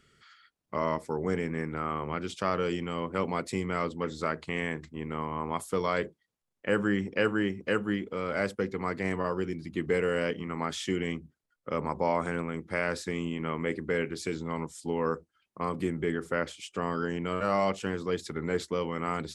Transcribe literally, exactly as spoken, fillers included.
uh, for winning. And um, I just try to, you know, help my team out as much as I can. You know, um, I feel like every, every, every uh, aspect of my game, I really need to get better at, you know, my shooting, uh, my ball handling, passing, you know, making better decisions on the floor, um, getting bigger, faster, stronger. You know, that all translates to the next level. And I understand